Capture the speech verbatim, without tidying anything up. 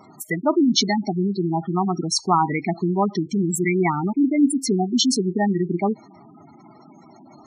Proprio l'incidente avvenuto nella cronometro squadre che ha coinvolto il team israeliano, l'organizzazione ha deciso di prendere precauzioni